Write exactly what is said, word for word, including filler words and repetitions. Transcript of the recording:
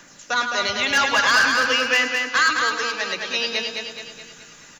something. And you know what I'm believing? I'm believing the King is